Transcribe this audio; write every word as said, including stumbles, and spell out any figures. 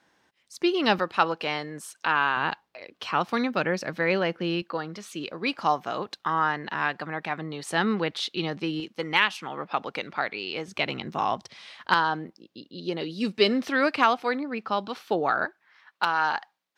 Speaking of Republicans, uh, California voters are very likely going to see a recall vote on uh, Governor Gavin Newsom, which, you know, the the National Republican Party is getting involved. Um, you know, you've been through a California recall before. Uh,